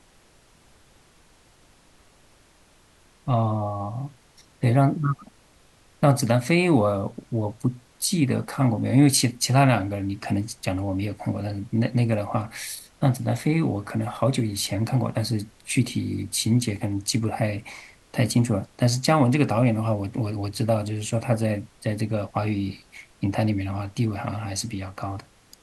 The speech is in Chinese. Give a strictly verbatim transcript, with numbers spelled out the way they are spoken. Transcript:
哦，对，让让子弹飞我，我不记得看过没有，因为其其他两个你可能讲的我没有看过，但是那那个的话，让子弹飞我可能好久以前看过，但是具体情节可能记不太太清楚了。但是姜文这个导演的话，我我我知道，就是说他在在这个华语影坛里面的话，地位好像还是比较高的。